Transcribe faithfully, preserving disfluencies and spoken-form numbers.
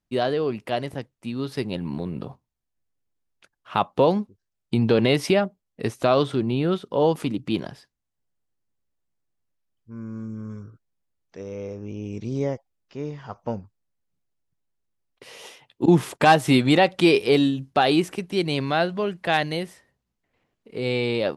cantidad de volcanes activos en el mundo? ¿Japón, Indonesia, Estados Unidos o Filipinas? Mm, te diría que Japón. Uf, casi. Mira que el país que tiene más volcanes, eh,